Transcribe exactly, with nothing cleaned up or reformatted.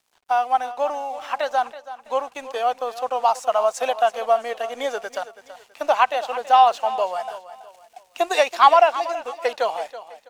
মানে গরু হাটে যান গরু কিনতে, হয়তো ছোট বাচ্চাটা বা ছেলেটাকে বা মেয়েটাকে নিয়ে যেতে চান, কিন্তু হাটে আসলে যাওয়া সম্ভব হয় না। কিন্তু এই খামার আসলে কিন্তু এইটা হয়।